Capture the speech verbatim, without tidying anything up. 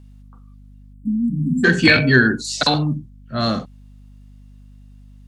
If you have your sound uh,